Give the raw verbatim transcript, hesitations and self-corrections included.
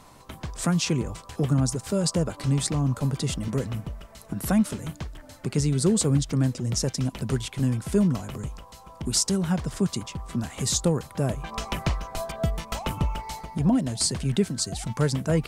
Franz Schilioff organised the first ever canoe slalom competition in Britain, and thankfully, because he was also instrumental in setting up the British Canoeing Film Library, we still have the footage from that historic day. You might notice a few differences from present day